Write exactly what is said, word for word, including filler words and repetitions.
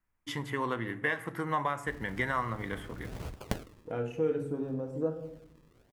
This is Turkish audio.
için şey olabilir. Bel fıtığından bahsetmiyorum. Genel anlamıyla soruyor. Yani şöyle söyleyeyim mesela.